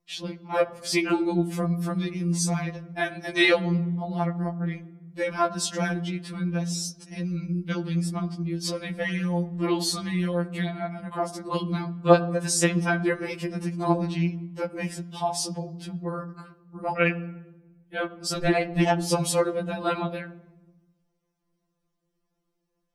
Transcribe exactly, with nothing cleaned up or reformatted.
Actually, I've seen them move from, from the inside, and, and they own a lot of property. They've had the strategy to invest in buildings Mountain View, Sunny Vale, but also New York and, and across the globe now. But at the same time, they're making the technology that makes it possible to work remotely. Yep, so they, they have some sort of a dilemma there.